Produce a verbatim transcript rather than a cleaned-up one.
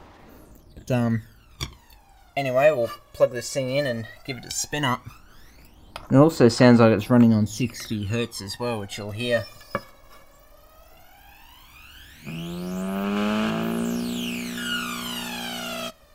But, um, anyway, we'll plug this thing in and give it a spin up. It also sounds like it's running on sixty hertz as well, which you'll hear.